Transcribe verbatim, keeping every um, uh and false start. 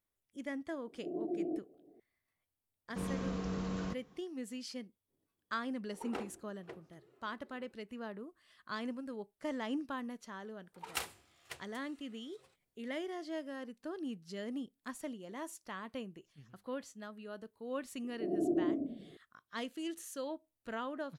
ఇదంతా ఓకే. ఒక ఎత్తు. అసలు ప్రతి మ్యూజిషియన్ ఆయన బ్లెస్సింగ్ తీసుకోవాలనుకుంటారు. పాట పాడే ప్రతివాడు ఆయన ముందు ఒక్క లైన్ పాడినా చాలు అనుకుంటారు. అలాంటిది ఇళయరాజా గారితో నీ జర్నీ అసలు ఎలా స్టార్ట్ అయింది? Of course now you are the core singer in his band. I feel so proud of